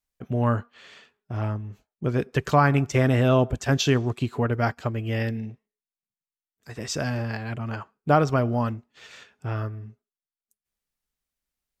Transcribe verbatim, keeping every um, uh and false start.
more. Um, with it declining Tannehill, potentially a rookie quarterback coming in, I, I, I don't know. Not as my one. Um,